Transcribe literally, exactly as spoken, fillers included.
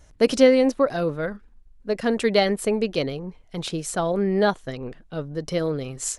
The cotillions were over, the country dancing beginning, and she saw nothing of the Tilneys.